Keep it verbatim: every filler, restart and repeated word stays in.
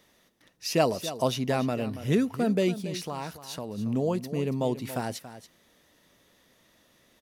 Zelfs als je daar maar een heel klein beetje in slaagt, zal er nooit meer een motivatie